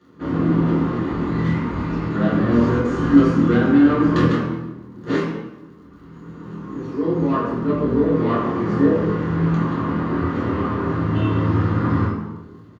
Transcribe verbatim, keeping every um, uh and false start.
Nasıl beğenmeyen olsun? This roll bar, it's a double roll bar.